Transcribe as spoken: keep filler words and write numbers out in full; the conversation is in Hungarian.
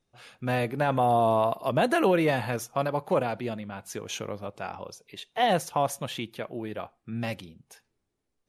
meg nem a, a Mandalorianhez, hanem a korábbi animációs sorozatához. És ezt hasznosítja újra megint.